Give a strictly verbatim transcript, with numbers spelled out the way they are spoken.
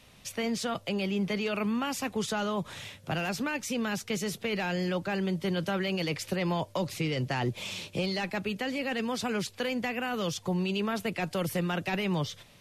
Descenso en el interior más acusado para las máximas que se esperan, localmente notable en el extremo occidental. En la capital llegaremos a los treinta grados con mínimas de catorce. Marcaremos